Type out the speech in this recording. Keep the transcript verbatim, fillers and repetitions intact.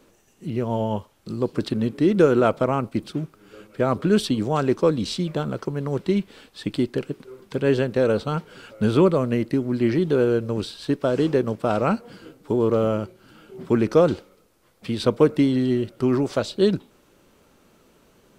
ils ont l'opportunité de l'apprendre puis tout. Puis en plus, ils vont à l'école ici, dans la communauté, ce qui est très, très intéressant. Nous autres, on a été obligés de nous séparer de nos parents pour, euh, pour l'école. Puis ça n'a pas été toujours facile.